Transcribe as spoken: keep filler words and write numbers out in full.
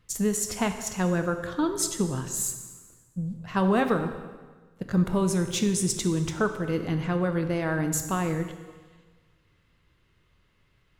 So this text, however, comes to us. However the composer chooses to interpret it and however they are inspired,